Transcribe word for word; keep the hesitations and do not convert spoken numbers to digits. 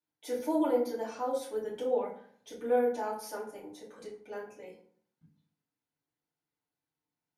to fall into the house with a door, to blurt out something, to put it bluntly.